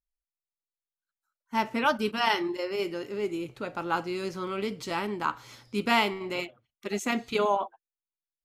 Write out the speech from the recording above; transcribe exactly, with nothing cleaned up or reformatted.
Eh, però dipende, vedo, vedi, tu hai parlato, io sono leggenda, dipende, per esempio.